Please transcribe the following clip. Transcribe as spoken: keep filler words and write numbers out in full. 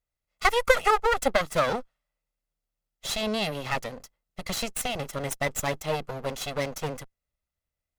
Have you got your water bottle?" She knew he hadn't, because she'd seen it on his bedside table when she went in to